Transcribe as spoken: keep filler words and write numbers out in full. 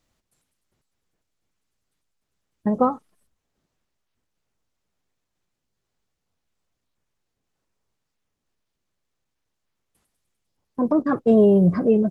มันก็มันต้องทำเองทำเอง